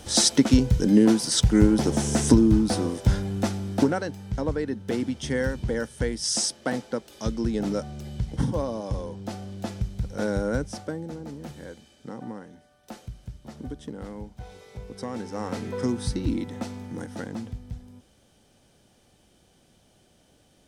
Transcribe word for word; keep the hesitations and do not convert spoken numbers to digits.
sticky, the news, the screws, the flues of... We're not an elevated baby chair, bare-faced, spanked up, ugly in the... Whoa. Uh, that's banging around in your head, not mine. But you know, what's on is on. Proceed, my friend.